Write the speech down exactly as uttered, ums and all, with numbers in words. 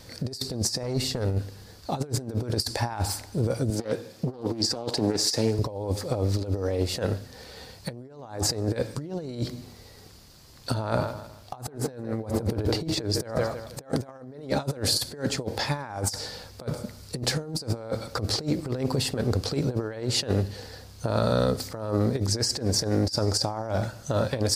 dispensation other than the Buddhist path that will result in this same goal of, of liberation, and realizing that really, uh, other than what the Buddha teaches, there are, there, there are many other spiritual paths, but in terms of a, a complete relinquishment and complete liberation uh, from existence in samsara, uh, and